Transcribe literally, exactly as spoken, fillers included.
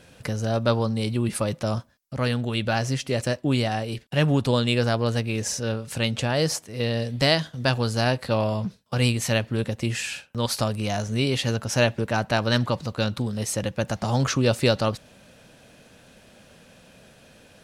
ezzel bevonni egy újfajta rajongói bázist, illetve újjá rebootolni igazából az egész franchise-t, de behozzák a, a régi szereplőket is nosztalgiázni, és ezek a szereplők általában nem kapnak olyan túl nagy szerepet, tehát a hangsúly a fiatalabb